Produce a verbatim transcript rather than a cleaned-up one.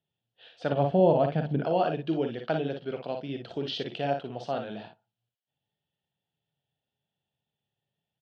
سنغافورة كانت من أوائل الدول اللي قللت بيروقراطية دخول الشركات والمصانع لها.